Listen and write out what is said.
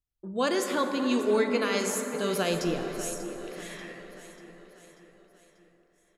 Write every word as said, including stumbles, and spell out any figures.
What is helping you organize those ideas?